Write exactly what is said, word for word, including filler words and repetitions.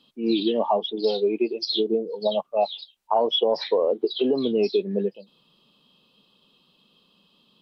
you know, houses were raided, including one of the house of uh, the eliminated militant.